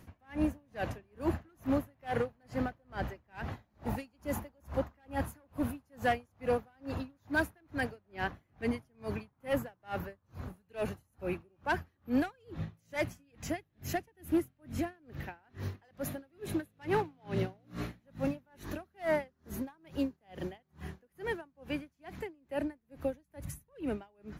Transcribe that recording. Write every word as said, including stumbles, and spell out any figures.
Pani Zuzia, czyli ruch plus muzyka równa się matematyka. I wyjdziecie z tego spotkania całkowicie zainspirowani i już następnego dnia będziecie mogli te zabawy wdrożyć w swoich grupach. No i trzeci, trze, trzecia to jest niespodzianka, ale postanowiłyśmy z panią Monią, że ponieważ trochę znamy internet, to chcemy wam powiedzieć, jak ten internet wykorzystać w swoim małym